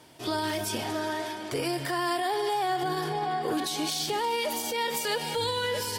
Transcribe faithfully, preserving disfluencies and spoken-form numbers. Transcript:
Платье, ты королева, учащает сердце пульс.